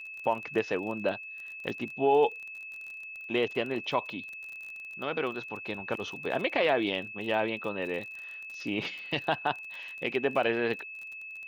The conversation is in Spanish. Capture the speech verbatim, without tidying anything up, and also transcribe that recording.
punk de segunda. El tipo le decían el Chucky. No me preguntes por qué, nunca lo supe. A mí me caía bien, me llevaba bien con él. Eh. Sí. ¿Qué te parece